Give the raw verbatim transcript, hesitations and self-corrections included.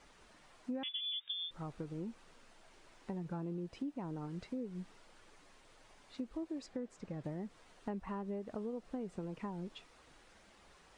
You acted properly. And I've got a new tea gown on, too. She pulled her skirts together and patted a little place on the couch.